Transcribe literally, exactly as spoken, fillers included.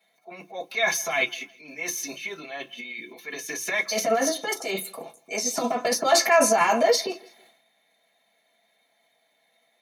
como qualquer site nesse sentido, né, de oferecer sexo? Esse é mais específico. Esses são para pessoas casadas que...